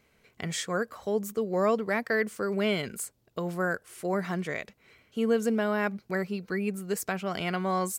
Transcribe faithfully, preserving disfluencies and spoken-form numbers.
And Shork holds the world record for wins, over four hundred. He lives in Moab, where he breeds the special animals